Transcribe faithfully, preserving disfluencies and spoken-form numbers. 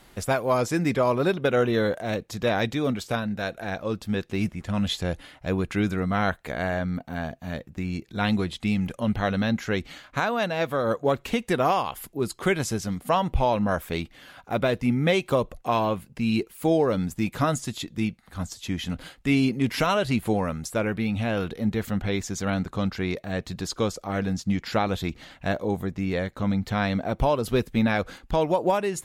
Yes, that was in the Dáil a little bit earlier uh, today. I do understand that uh, ultimately the Taoiseach uh, withdrew the remark, um, uh, uh, the language deemed unparliamentary. However, what kicked it off was criticism from Paul Murphy about the makeup of the forums, the, constitu- the constitutional, the neutrality forums that are being held in different places around the country uh, to discuss Ireland's neutrality uh, over the uh, coming time. Uh, Paul is with me now. Paul, what what is